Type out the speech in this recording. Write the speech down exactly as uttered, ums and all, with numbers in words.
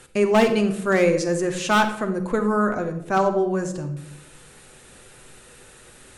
A lightning phrase, as if shot from the quiver of infallible wisdom.